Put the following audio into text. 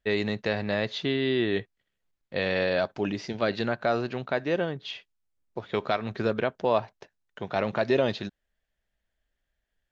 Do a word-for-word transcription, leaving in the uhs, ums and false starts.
E aí na internet, é, a polícia invadindo a casa de um cadeirante. Porque o cara não quis abrir a porta. Porque o cara é um cadeirante.